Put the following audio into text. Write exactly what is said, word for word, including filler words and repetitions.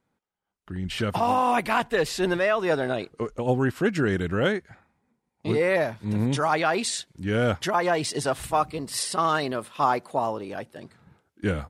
Green Chef. Oh, I got this in the mail the other night. All refrigerated, right? Yeah. Mm-hmm. Dry ice. Yeah. Dry ice is a fucking sign of high quality, I think. Yeah.